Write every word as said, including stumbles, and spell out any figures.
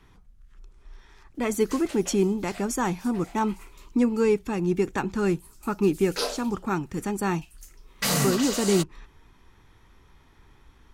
Đại dịch covid mười chín đã kéo dài hơn một năm, nhiều người phải nghỉ việc tạm thời hoặc nghỉ việc trong một khoảng thời gian dài. Với nhiều gia đình,